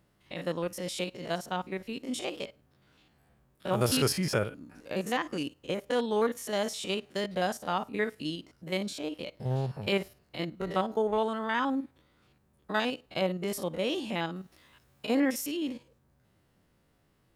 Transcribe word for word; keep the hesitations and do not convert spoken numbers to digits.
If the Lord says shake the dust off your feet, then shake it. Don't oh, that's because he said it. Exactly. If the Lord says shake the dust off your feet, then shake it. Mm-hmm. If and but don't go rolling around, right? And disobey him. Intercede.